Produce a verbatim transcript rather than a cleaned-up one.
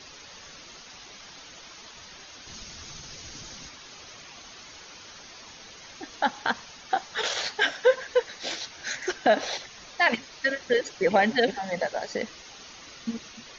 那你真的是喜欢这方面的东西？